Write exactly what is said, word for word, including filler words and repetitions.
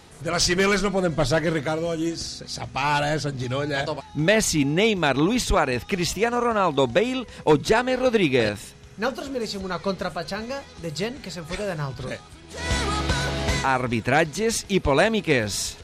De les Cibeles no podem passar, que Ricardo allí s'apara, s'enginolla. Messi, Neymar, Luis Suárez, Cristiano Ronaldo, Bale o James Rodríguez. Nosaltres mereixem una contrapatxanga de gent que se'n fora de nosaltres. Sí. Arbitratges i polèmiques.